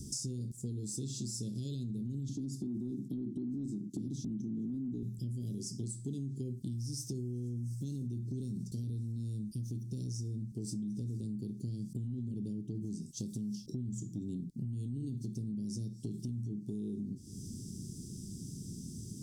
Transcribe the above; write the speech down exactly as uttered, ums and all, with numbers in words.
se folosește, să ai la îndemână și astfel de autobuze. Chiar și într-un moment de avare. Să presupunem că există o pană de curent care ne afectează posibilitatea de a încărca un număr de autobuze. Și atunci, cum suplinim? Noi nu ne putem baza tot timpul pe